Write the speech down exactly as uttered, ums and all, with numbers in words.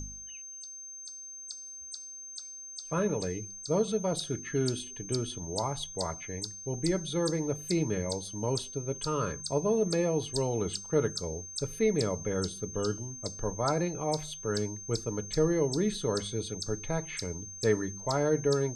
Finally, those of us who choose to do some wasp watching will be observing the females most of the time. Although the male's role is critical, the female bears the burden of providing offspring with the material resources and protection they require during